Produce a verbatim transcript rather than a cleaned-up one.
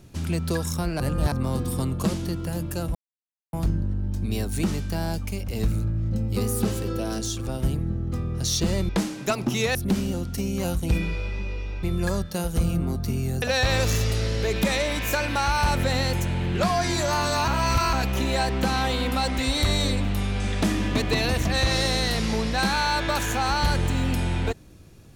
לתוך הלילה, הדמעות חונקות את הגרון. מי יבין את הכאב, יאסוף את השברים, השם גם כי עצמי אותי ירים, אם לא תרים אותי אלך בגיא צל מוות, לא ירא רע כי אתה עמדי, בדרך אמונה בחרתי